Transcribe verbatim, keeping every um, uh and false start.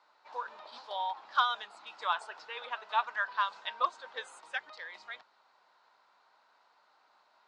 Important people come and speak to us. Like today we had the governor come and most of his secretaries, frankly.